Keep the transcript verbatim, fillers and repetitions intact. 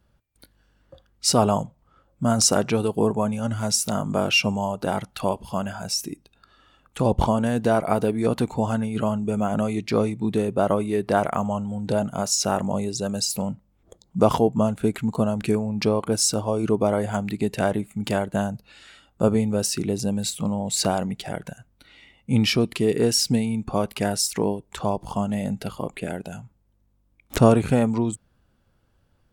سلام، من سجاد قربانیان هستم و شما در تابخانه هستید. تابخانه در ادبیات کهن ایران به معنای جایی بوده برای در امان موندن از سرمای زمستون و خب من فکر میکنم که اونجا قصه هایی رو برای همدیگه تعریف میکردند و به این وسیله زمستون رو سر میکردند. این شد که اسم این پادکست رو تابخانه انتخاب کردم. تاریخ امروز